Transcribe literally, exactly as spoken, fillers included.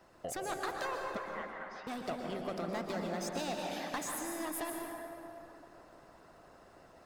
その後ないということになっておりまして、明日、明後